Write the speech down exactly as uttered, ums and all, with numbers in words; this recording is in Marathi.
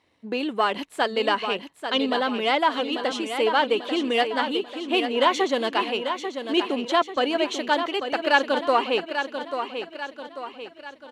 बिल वाढत चाललेलं आहे आणि मला मिळायला हवी तशी सेवा देखील मिळत नाही हे निराशाजनक आहे. मी तुमच्या पर्यवेक्षकांकडे तक्रार करतो आहे.